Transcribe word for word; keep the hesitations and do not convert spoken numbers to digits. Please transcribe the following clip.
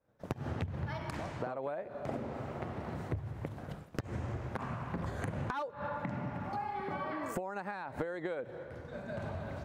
That away. Out. Four and a half. Very good.